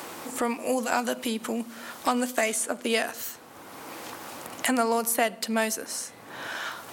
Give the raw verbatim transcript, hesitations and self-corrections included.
from all the other people on the face of the earth. And the Lord said to Moses,